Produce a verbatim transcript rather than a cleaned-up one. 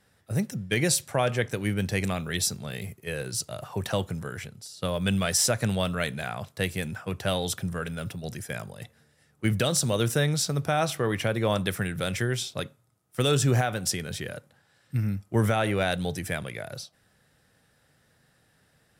I think the biggest project that we've been taking on recently is uh, hotel conversions. So I'm in my second one right now, taking hotels, converting them to multifamily. We've done some other things in the past where we tried to go on different adventures. Like for those who haven't seen us yet, mm-hmm. we're value add multifamily guys.